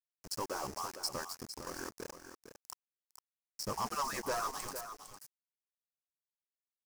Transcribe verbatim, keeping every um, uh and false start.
until that line starts to blur a bit. So I'm going to leave that on